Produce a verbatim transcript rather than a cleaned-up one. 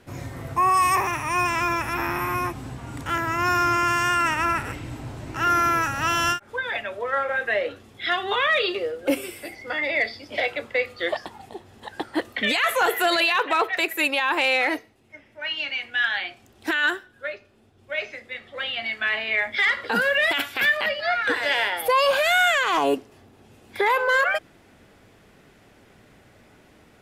Where in the world are they? How are you? Let me fix my hair. She's taking pictures. Y'all so silly. Y'all both fixing y'all hair. She's playing in mine. Huh? Grace, Grace has been playing in my hair. Hi, Pooter. How are you today? Say hi, Grandmama.